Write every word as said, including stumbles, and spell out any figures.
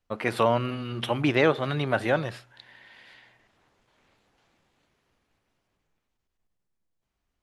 O que son, son videos, son animaciones.